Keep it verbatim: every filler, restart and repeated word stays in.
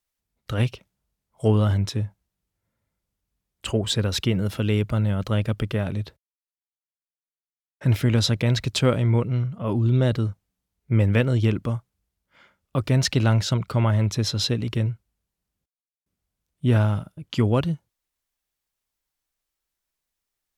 Drik, råder han til. Tro sætter skindet for læberne og drikker begærligt. Han føler sig ganske tør i munden og udmattet, men vandet hjælper, og ganske langsomt kommer han til sig selv igen. Jeg gjorde det.